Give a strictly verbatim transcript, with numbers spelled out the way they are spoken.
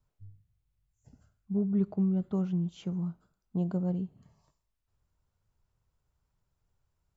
Бублик у меня тоже ничего, не говори.